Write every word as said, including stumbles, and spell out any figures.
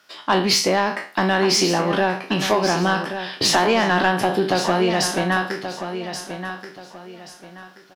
Albisteak, analisi laburrak, infogramak, sarean arrantzatutako adierazpenak.